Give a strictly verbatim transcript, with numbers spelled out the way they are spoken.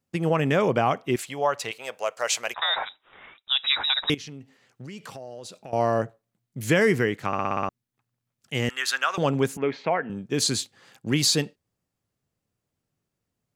Thing you want to know about if you are taking a blood pressure medication. Recalls are very, very common. And there's another one with losartan. This is recent